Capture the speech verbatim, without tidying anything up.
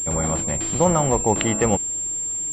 思いますね。どんな音楽を聴いても